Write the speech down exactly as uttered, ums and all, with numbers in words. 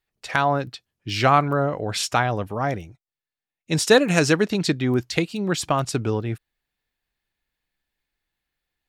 talent, genre, or style of writing. Instead, it has everything to do with taking responsibility